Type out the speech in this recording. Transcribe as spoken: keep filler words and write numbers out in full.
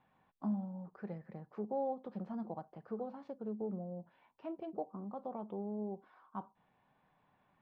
어 그래, 그래. 그것도 괜찮을 것 같아. 그거 사실 그리고 뭐 캠핑 꼭 안 가더라도 앞